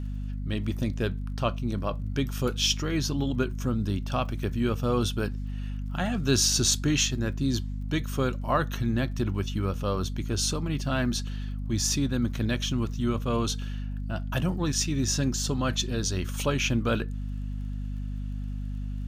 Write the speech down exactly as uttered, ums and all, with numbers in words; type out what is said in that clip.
maybe think that talking about Bigfoot strays a little bit from the topic of U F Os, but I have this suspicion that these Bigfoot are connected with U F Os, because so many times we see them in connection with U F Os. Uh, I don't really see these things so much as a Fleischchen, but